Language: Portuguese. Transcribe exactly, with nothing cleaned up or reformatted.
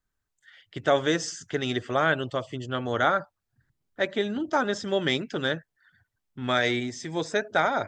Que talvez, que nem ele falar, ah, não tô afim de namorar, é que ele não tá nesse momento, né? Mas se você tá,